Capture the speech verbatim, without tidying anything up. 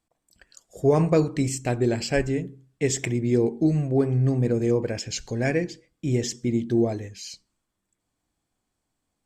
Juan Bautista de La Salle escribió un buen número de obras escolares y espirituales.